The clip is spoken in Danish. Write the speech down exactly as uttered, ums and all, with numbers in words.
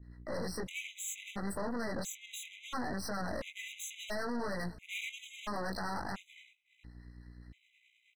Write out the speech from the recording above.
øh, så har vi forberedt os. Altså, der er jo, øh, og der er